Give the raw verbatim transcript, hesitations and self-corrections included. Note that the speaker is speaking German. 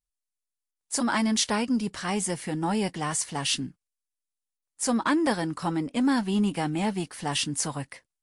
Zum einen steigen die Preise für neue Glasflaschen. Zum anderen kommen immer weniger Mehrwegflaschen zurück.